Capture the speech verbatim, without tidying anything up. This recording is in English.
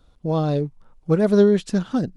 Why, whatever there is to hunt.